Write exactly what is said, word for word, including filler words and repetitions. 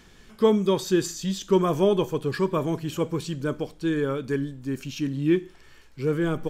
Comme dans C S six, comme avant dans Photoshop, avant qu'il soit possible d'importer euh, des, des fichiers liés, j'avais importé